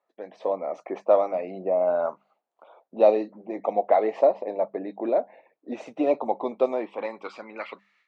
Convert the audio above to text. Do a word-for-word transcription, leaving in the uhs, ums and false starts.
personas que estaban ahí ya, ya de, de como cabezas en la película, y sí tiene como que un tono diferente. O sea, a mí la fotografía